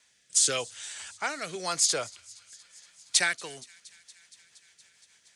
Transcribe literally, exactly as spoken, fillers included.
So I don't know who wants to tackle